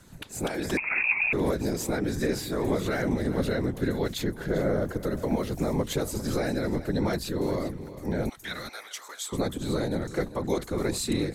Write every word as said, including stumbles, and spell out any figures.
С нами здесь сегодня, с нами здесь уважаемый, уважаемый переводчик, который поможет нам общаться с дизайнером и понимать его. Ну, первое, наверное, что хочется узнать у дизайнера, как погодка в России,